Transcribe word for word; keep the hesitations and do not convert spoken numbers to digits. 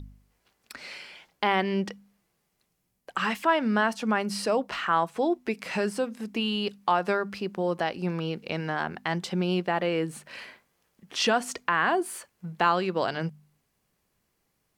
And I find masterminds so powerful because of the other people that you meet in them. And to me, that is just as valuable and